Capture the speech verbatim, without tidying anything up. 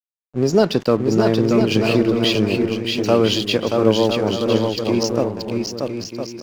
Nie znaczy to, by znaczy to, że chirurg się całe życie operował łącznie istotnie.